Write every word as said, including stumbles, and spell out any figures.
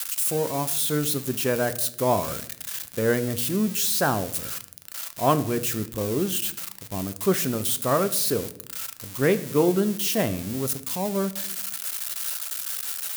four officers of the Jedak's guard, bearing a huge salver, on which reposed, upon a cushion of scarlet silk, a great golden chain with a collar